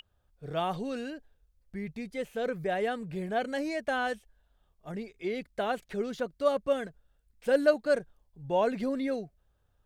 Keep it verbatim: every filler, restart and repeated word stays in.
Rahul! पी.टी.चे sir व्यायाम घेणार नाहीयेत आज आणि एक तास खेळू शकतो आपण! चल लवकर, बॉल घेऊन येऊ!